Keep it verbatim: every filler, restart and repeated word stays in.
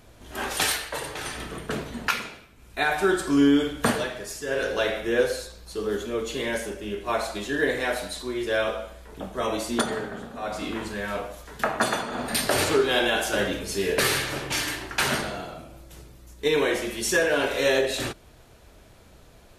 After it's glued, I like to set it like this so there's no chance that the epoxy, because you're going to have some squeeze out. You can probably see here there's epoxy oozing out. Certainly on that side you can see it. Um, anyways, if you set it on edge,